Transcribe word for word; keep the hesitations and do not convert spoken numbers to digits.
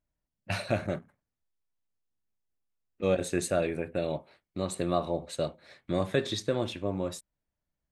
Ouais, c'est ça, exactement. Non, c'est marrant, ça. Mais en fait, justement, tu vois, moi aussi.